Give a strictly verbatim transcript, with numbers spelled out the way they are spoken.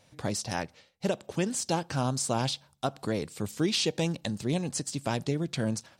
price tag. Hit up quince.com slash upgrade for free shipping and three sixty-five day returns